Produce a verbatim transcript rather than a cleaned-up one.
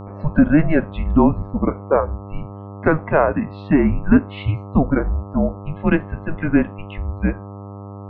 su terreni argillosi sovrastanti, calcare, shale, scisto o granito, in foreste sempreverdi chiuse.